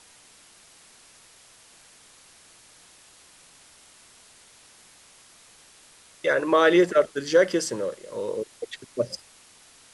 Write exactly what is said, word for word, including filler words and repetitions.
Yani maliyet arttıracağı kesin o. O, o çıkmaz.